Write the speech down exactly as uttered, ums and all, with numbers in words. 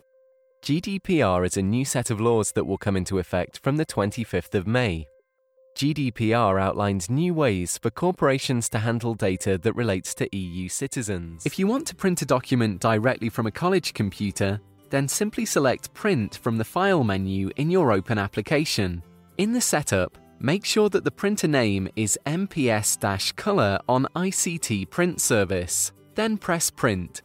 G D P R is a new set of laws that will come into effect from the twenty-fifth of May. G D P R outlines new ways for corporations to handle data that relates to E U citizens. If you want to print a document directly from a college computer, then simply select Print from the File menu in your open application. In the setup, make sure that the printer name is M P S Colour on I C T Print Service. Then press Print.